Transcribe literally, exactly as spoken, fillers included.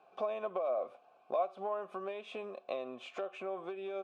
plane above. Lots more information and instructional videos